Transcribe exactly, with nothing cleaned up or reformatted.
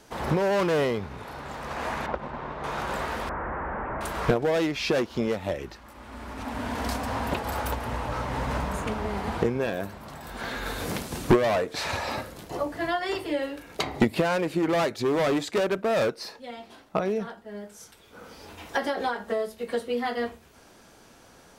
Morning. Now, why are you shaking your head? It's in there. In there? Right. Oh, can I leave you? You can if you like to. Are you scared of birds? Yeah. Are you? I like birds. I don't like birds because we had a